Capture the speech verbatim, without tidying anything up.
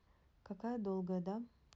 какая долгая да